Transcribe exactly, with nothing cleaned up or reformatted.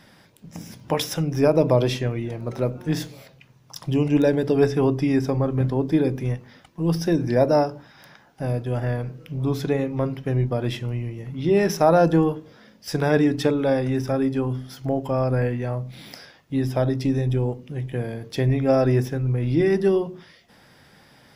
Percent ज़्यादा बारिशें हुई हैं। मतलब इस जून जुलाई में तो वैसे होती है, समर में तो होती रहती हैं, पर उससे ज़्यादा जो है दूसरे मंथ में भी बारिशें हुई हुई हैं। ये सारा जो सिनेरियो चल रहा है, ये सारी जो स्मोक आ रहा है या ये सारी चीज़ें जो एक चेंजिंग आ रही है सिंध में, ये जो